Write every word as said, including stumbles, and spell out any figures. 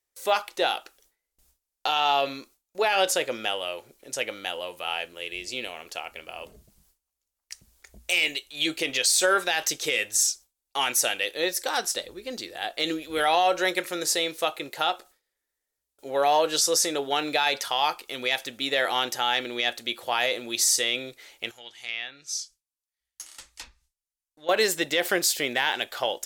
fucked up. Um, well, it's like a mellow, it's like a mellow vibe, ladies. You know what I'm talking about. And you can just serve that to kids on Sunday. It's God's Day. We can do that. And we're all drinking from the same fucking cup. We're all just listening to one guy talk, and we have to be there on time, and we have to be quiet, and we sing and hold hands. What is the difference between that and a cult?